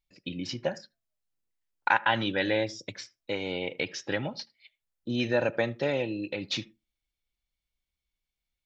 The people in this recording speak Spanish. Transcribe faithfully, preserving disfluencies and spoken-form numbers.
ilícitas a, a niveles ex- eh, extremos y de repente el, el chico